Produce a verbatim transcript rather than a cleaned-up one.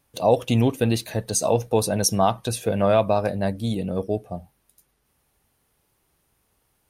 auch die Notwendigkeit des Aufbaus eines Marktes für erneuerbare Energie in Europa.